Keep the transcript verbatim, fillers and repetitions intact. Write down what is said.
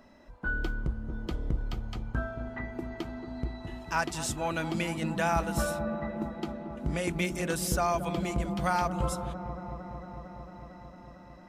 I just want a million dollars. Maybe it'll solve a million problems.